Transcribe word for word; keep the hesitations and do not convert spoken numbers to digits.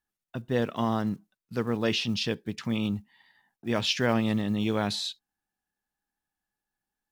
a bit on the relationship between the Australian and the U S